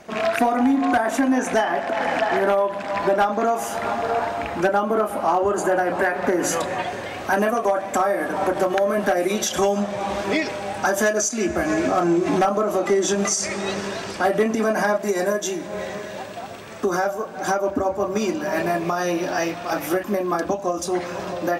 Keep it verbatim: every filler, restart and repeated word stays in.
For me, passion is that, you know, the number of the number of hours that I practiced, I never got tired, but the moment I reached home, I fell asleep, and on a number of occasions, I didn't even have the energy to have have a proper meal. And, and my I, I've written in my book also that